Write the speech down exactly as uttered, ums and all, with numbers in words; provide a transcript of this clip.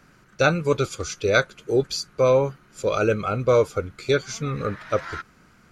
Dann wurde verstärkt Obstbau, vor allem Anbau von Kirschen und Apfelbäumen.